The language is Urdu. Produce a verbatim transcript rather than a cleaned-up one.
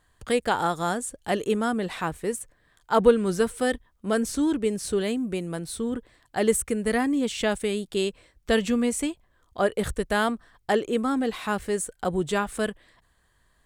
ے کا آغاز الامام الحافظ ابو المظفر منصور بن سُلَیم بن منصور الاسکندرانی الشافعی کے ترجمے سے اور اختتام الامام الحافظ ابو جعفر